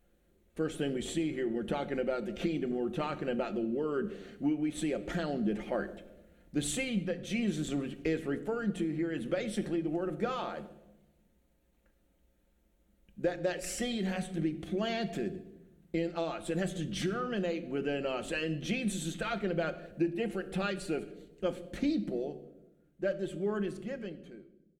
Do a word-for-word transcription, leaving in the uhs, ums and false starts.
First thing we see here, we're talking about the kingdom, we're talking about the word, we see a pounded heart. The seed that Jesus is referring to here is basically the word of God. That, that seed has to be planted in us. It has to germinate within us. And Jesus is talking about the different types of, of people that this word is given to.